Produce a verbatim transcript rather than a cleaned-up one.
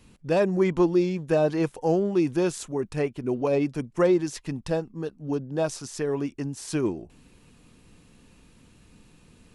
Then we believe that if only this were taken away, the greatest contentment would necessarily ensue.